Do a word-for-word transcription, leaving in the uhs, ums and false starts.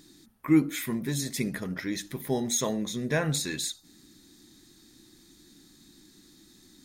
Groups from visiting countries perform songs and dances.